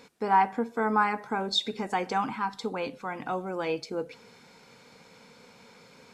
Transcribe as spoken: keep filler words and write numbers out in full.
but I prefer my approach because I don't have to wait for an overlay to appear.